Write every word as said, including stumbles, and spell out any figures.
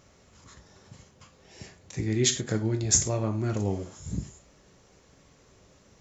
ты горишь как огонь я слава мэрлоу